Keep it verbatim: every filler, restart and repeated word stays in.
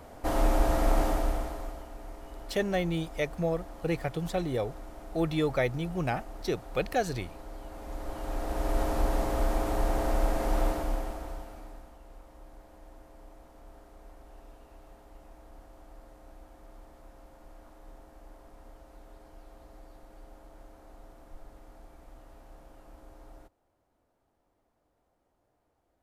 चेन्नाईनि एगमर रैखाथुमसालियाव अडिअ' गाइडनि गुनआ जोबोद गाज्रि।